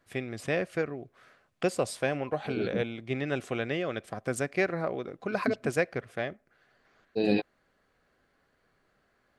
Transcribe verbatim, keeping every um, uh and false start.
فين مسافر وقصص، فاهم، ونروح ال- الجنينة الفلانية وندفع تذاكرها وكل حاجة بتذاكر، فاهم.